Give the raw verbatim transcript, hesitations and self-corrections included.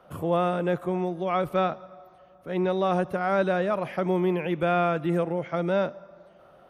إخوانكم الضعفاء، فإن الله تعالى يرحم من عباده الرحماء،